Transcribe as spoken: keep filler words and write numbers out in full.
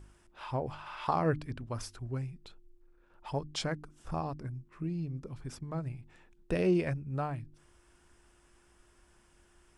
How hard it was to wait. How Jack thought and dreamed of his money day and night.